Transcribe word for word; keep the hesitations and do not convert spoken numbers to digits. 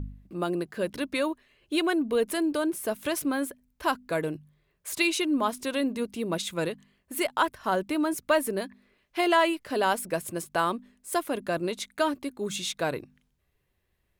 منٛگنہٕ خٲطرٕ پیوٚو یمن بٲژن دۄن سفرس منٛز تھکھ کڑُن، سٹیشن ماسترن دِیُت یہِ مشورٕ زِ اتھ حالتہِ منٛز پزِ نہٕ ہیلایہ خلاس گژھنس تام سفر کرنٕچ کانٛہہ تہِ کوٗشش کرٕنۍ۔